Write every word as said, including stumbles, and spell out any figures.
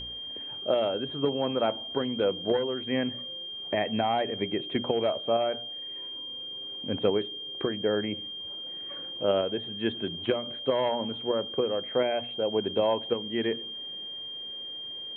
Uh, this is the one that I bring the broilers in at night if it gets too cold outside, and so it's pretty dirty. Uh, this is just a junk stall, and this is where I put our trash. That way the dogs don't get it.